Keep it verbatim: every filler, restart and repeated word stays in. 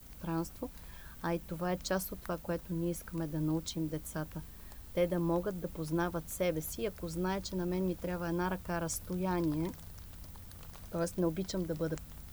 пространство, а и това е част от това, което ние искаме да научим децата. Те да могат да познават себе си. Ако знае, че на мен ми трябва една ръка разстояние, т.е. не обичам да бъда